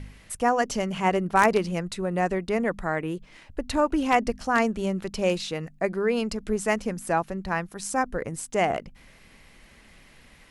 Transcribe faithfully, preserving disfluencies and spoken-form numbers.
Skeleton had invited him to another dinner party, but Toby had declined the invitation, agreeing to present himself in time for supper instead.